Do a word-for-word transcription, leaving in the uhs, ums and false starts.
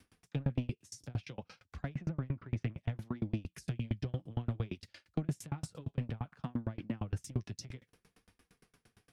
It's going to be special. Prices are increasing every week, so you don't want to wait. Go to S A S open dot com right now to see what the ticket